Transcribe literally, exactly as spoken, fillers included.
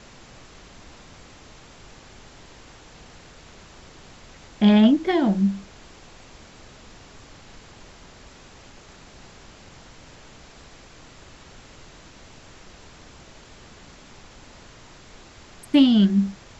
É, então. Sim.